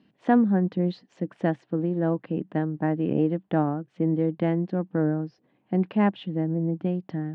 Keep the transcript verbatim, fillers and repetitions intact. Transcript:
Some hunters successfully locate them by the aid of dogs in their dens or burrows and capture them in the daytime.